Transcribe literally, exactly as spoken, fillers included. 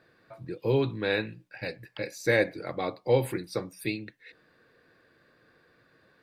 the old man had, had said about offering something